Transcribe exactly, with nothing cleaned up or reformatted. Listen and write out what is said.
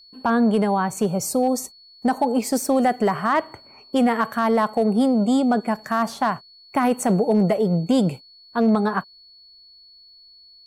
pang ginawa si Jesus na kung isusulat lahat, inaakala kong hindi magkakasya kahit sa buong daigdig ang mga